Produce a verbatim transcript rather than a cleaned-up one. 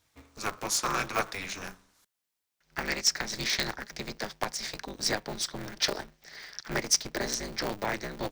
za posledné dva týždne. Americká zvýšená aktivita v Pacifiku s Japonskom na čele. Americký prezident Joe Biden bol